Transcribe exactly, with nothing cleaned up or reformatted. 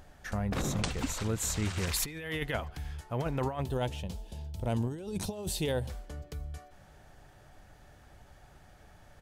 trying to sink it. So let's see here. See, there you go. I went in the wrong direction, but I'm really close here.